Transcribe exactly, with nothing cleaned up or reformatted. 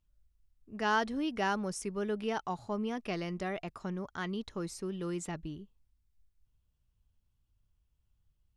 গা ধুই গা মচিবলগীয়া অসমীয়া কেলেণ্ডাৰ এখনো আনি থৈছো লৈ যাবি